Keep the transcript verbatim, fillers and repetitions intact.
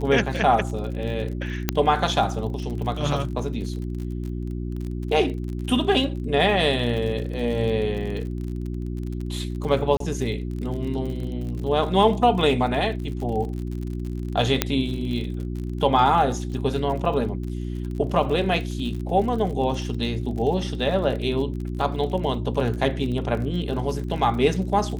comer cachaça, é, tomar cachaça. Eu não costumo tomar cachaça uhum. por causa disso. E aí, tudo bem, né? É... Como é que eu posso dizer? Não, não, não, é, não é um problema, né? Tipo, a gente tomar esse tipo de coisa não é um problema. O problema é que, como eu não gosto de, do gosto dela, eu acabo não tomando. Então, por exemplo, caipirinha pra mim, eu não consigo tomar, mesmo com açúcar.